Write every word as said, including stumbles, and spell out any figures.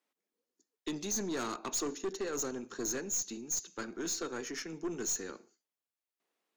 In diesem Jahr absolvierte er seinen Präsenzdienst beim österreichischen Bundesheer.